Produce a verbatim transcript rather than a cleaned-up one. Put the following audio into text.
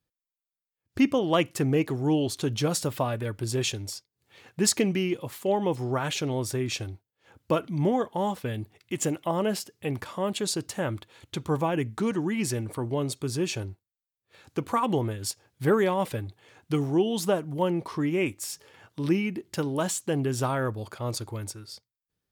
People like to make rules to justify their positions. This can be a form of rationalization, but more often it's an honest and conscious attempt to provide a good reason for one's position. The problem is, very often, the rules that one creates lead to less than desirable consequences.